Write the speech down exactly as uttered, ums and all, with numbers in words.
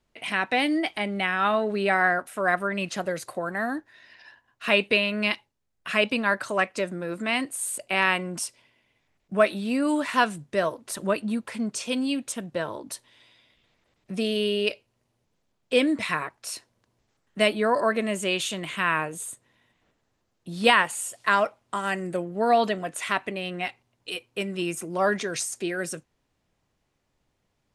happen, and now we are forever in each other's corner, hyping hyping our collective movements. And what you have built, what you continue to build, the impact that your organization has, yes, out on the world and what's happening in these larger spheres of